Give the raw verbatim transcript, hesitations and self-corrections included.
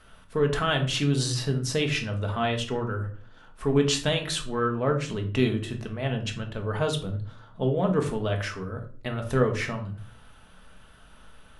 For a time she was a sensation of the highest order, for which thanks were largely due to the management of her husband, a wonderful lecturer and a thorough showman.